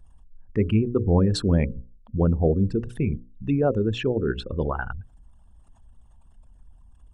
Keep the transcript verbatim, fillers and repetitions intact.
They gave the boy a swing, one holding to the feet, the other the shoulders of the lad.